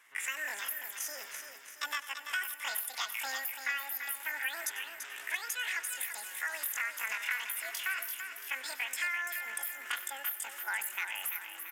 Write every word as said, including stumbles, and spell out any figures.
Cleanliness is key, and that the best place to get cleaning supplies is from Grainger. Grainger helps you stay fully stocked on the products you trust, from paper towels and disinfectants to floor scrubbers.